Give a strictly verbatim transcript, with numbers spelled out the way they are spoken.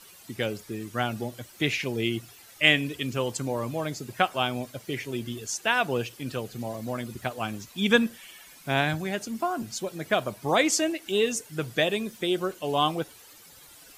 because the round won't officially end until tomorrow morning, so the cut line won't officially be established until tomorrow morning, but the cut line is even. Uh, we had some fun sweating the cut, but Bryson is the betting favorite along with